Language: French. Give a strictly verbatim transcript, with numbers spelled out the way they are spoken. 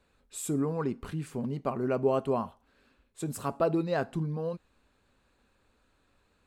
selon les prix fournis par le laboratoire. Ce ne sera pas donné à tout le monde.